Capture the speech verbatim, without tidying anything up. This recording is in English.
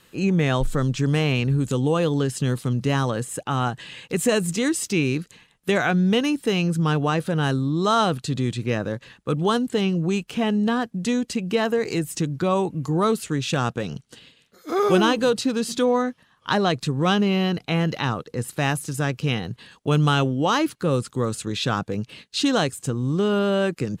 email from Jermaine, who's a loyal listener from Dallas. Uh, it says, Dear Steve, there are many things my wife and I love to do together, but one thing we cannot do together is to go grocery shopping. When I go to the store, I like to run in and out as fast as I can. When my wife goes grocery shopping, she likes to look and